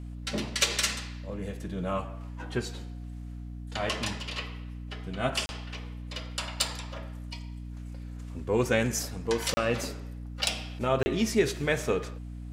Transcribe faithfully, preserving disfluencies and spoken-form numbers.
All you have to do now, just tighten the nuts on both ends, on both sides. Now the easiest method